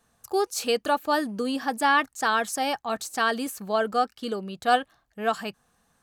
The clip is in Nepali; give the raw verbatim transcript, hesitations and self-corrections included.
यसको क्षेत्रफल दुई हजार चार सय अठचालिस वर्ग किलोमिटर रहेको